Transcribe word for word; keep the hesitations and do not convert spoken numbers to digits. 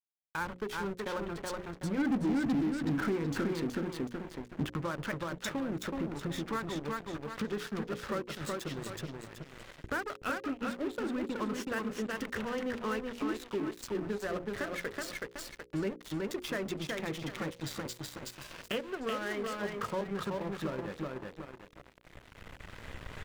Artificial intelligence, intelligence, new devices in creativity, and to provide practical tools for people who struggle, struggle with traditional approaches to learning. Barbara Oakley is also working on a study into declining I Q scores in developed countries, linked to changing educational practices, and the rise of cognitive offloading.